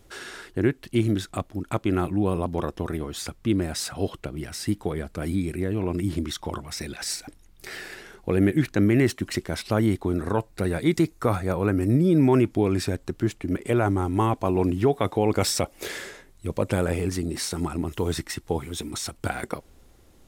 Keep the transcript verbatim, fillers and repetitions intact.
Ja nyt ihmisapina luo laboratorioissa pimeässä hohtavia sikoja tai hiiriä, joilla on ihmiskorva selässä. Olemme yhtä menestyksekäs laji kuin rotta ja itikka ja olemme niin monipuolisia, että pystymme elämään maapallon joka kolkassa, jopa täällä Helsingissä, maailman toiseksi pohjoisemmassa pääkaupungissa.